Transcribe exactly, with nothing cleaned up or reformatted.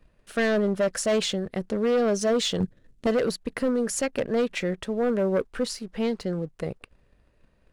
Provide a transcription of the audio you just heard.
frown in vexation at the realization that it was becoming second nature to wonder what Prissy Pantin would think.